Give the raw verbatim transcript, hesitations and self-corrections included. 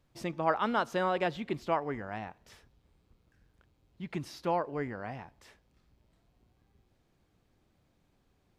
sink the heart. I'm not saying all that, guys. You can start where you're at. You can start where you're at.